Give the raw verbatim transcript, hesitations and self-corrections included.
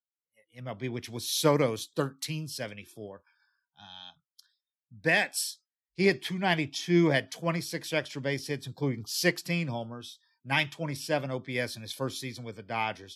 M L B, which was Soto's thirteen seventy-four. Uh, Betts, he had two ninety-two, had twenty-six extra base hits, including sixteen homers, nine twenty-seven O P S in his first season with the Dodgers.